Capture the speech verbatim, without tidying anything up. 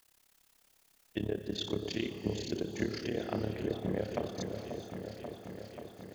In der Diskothek musste der Türsteher Annegret mehrfach